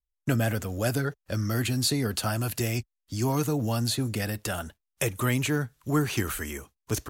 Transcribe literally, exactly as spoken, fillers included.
No matter the weather, emergency, or time of day, you're the ones who get it done. At Grainger, we're here for you with